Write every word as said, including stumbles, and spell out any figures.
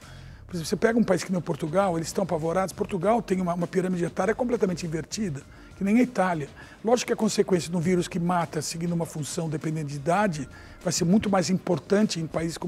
Por exemplo, você pega um país que nem Portugal, eles estão apavorados. Portugal tem uma, uma pirâmide etária completamente invertida, que nem a Itália. Lógico que a consequência de um vírus que mata seguindo uma função dependente de idade vai ser muito mais importante em países como